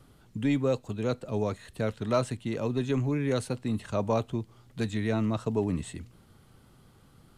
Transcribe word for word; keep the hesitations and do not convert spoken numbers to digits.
دوی به قدرت او واک اختیار ترلاسه کړي او د جمهوري ریاست د انتخاباتو د جریان مخه به ونیسي.